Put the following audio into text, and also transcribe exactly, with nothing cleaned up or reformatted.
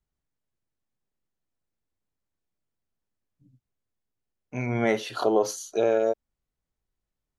ماشي خلاص.